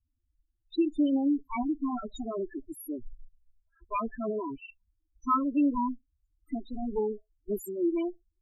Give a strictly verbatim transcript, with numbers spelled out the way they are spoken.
Türkiye'nin Avrupa otoban kapısı. Balkanlar. Tanrı'yla, Katı'yla, Hızı'yla,